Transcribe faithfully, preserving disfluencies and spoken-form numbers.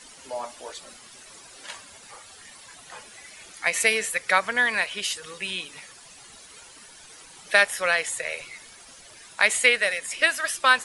law enforcement. I say he's the governor and that he should lead. That's what I say. I say that it's his responsibility.